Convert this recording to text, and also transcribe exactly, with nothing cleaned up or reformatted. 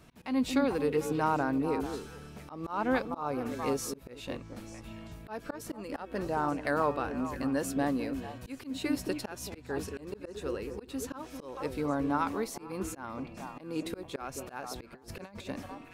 and ensure that it is not on mute. A moderate volume is sufficient. By pressing the up and down arrow buttons in this menu, you can choose to test speakers individually, which is helpful if you are not receiving sound and need to adjust that speaker's connection.